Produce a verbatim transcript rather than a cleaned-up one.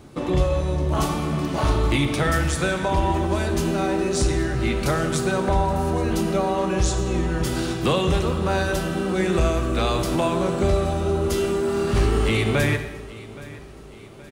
He turns them on when night is here. He turns them off when dawn is near. The little man we loved of long ago. He made